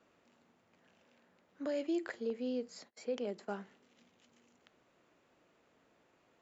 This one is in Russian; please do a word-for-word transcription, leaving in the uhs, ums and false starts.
боевик ливиец серия два